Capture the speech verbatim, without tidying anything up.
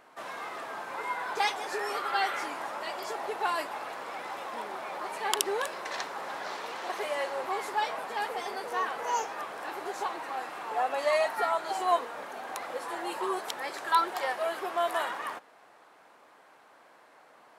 Kijk eens hoe je eruit ziet. Kijk eens op je buik. Wat gaan we doen? Dan ga je volgens mij moet je even in het water. Even de zand uit. Ja, maar jij hebt ze andersom. Dat is toch niet goed? Wees clowntje. Dat is voor mama.